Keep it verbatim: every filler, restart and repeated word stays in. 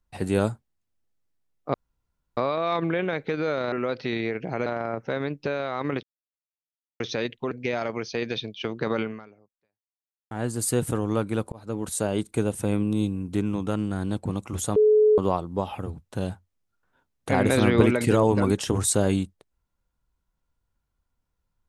هدية. اه عاملينها كده دلوقتي على فاهم انت. عملت بورسعيد، كل جاي على بورسعيد عشان تشوف جبل الملح. عايز اسافر والله، اجيلك واحدة بورسعيد كده فاهمني، ندين ودنا هناك وناكلوا سمك ونقعدوا على البحر وبتاع. انت عارف الناس انا بقالي بيقول لك كتير دي اوي ما جيتش بورسعيد.